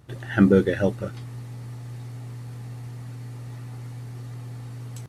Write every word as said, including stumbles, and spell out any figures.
Hamburger Helper.